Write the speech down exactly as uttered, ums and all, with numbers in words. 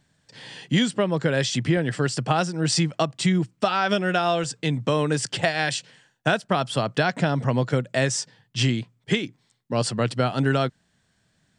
Use promo code S G P on your first deposit and receive up to five hundred dollars in bonus cash. That's prop swap dot com, promo code S G P. We're also brought to you by Underdog.